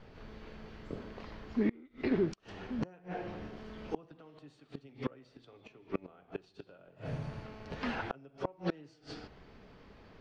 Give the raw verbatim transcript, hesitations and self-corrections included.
Orthodontists are fitting braces on children like this today. And the problem is